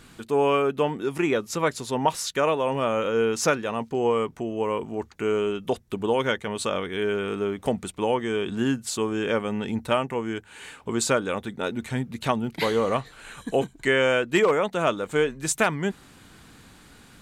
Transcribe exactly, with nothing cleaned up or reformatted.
Och de vred sig faktiskt som maskar, alla de här eh, säljarna på, på vår, vårt eh, dotterbolag här kan man säga, eh, kompisbolag eh, Leeds, och vi, även internt har vi, har vi säljare och tyckte nej, du kan, det kan du inte bara göra. Och eh, det gör jag inte heller, för det stämmer ju inte.